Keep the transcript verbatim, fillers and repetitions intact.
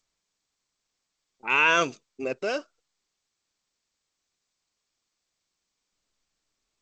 Ah, ¿neta?